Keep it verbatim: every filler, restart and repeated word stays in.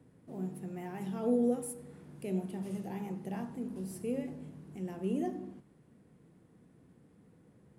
o enfermedades agudas que muchas veces traen el traste inclusive en la vida.